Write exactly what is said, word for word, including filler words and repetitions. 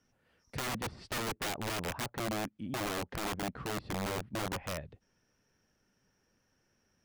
kind of just stay at that level? How can you, you know, kind of increase and move, move ahead?